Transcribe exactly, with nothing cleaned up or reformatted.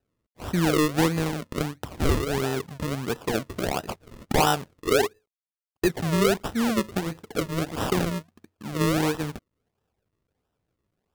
to women employer doing this all twice. Um, it, it's more true because of the same war